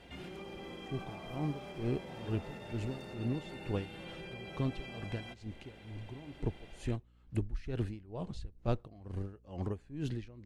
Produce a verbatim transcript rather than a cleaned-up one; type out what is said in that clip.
Il faut comprendre qu'on répond aux besoins de nos citoyens. Donc, quand il y a un organisme qui a une grande proportion de bouchers villois, c'est pas qu'on re- on refuse les gens de